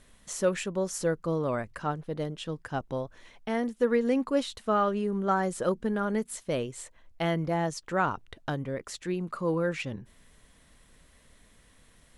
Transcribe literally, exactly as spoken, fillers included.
sociable circle or a confidential couple, and the relinquished volume lies open on its face and as dropped under extreme coercion.